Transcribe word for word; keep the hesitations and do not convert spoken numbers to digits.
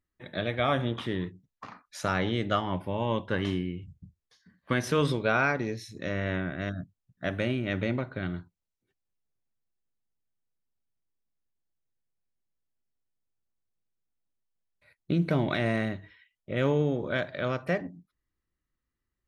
É legal a gente sair, dar uma volta e conhecer os lugares. É, é, é bem, é bem bacana. Então, é, eu, é, eu até